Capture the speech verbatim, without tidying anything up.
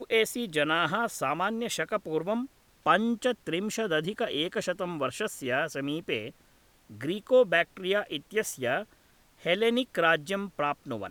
U A C जनाः सामान्यशकपूर्वं पञ्चत्रिंशदधिकएकशतं वर्षस्य समीपे ग्रीकोबैक्ट्रिया इत्यस्य हेलेनिक् राज्यं प्राप्नुवन्